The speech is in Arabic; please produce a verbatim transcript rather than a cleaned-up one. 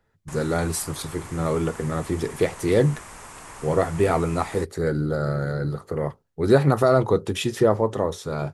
زي اللي انا لسه نفس فكره ان انا اقول لك ان انا في في احتياج، واروح بيه على ناحيه ال- الاختراع. ودي احنا فعلا كنت مشيت فيها فتره، بس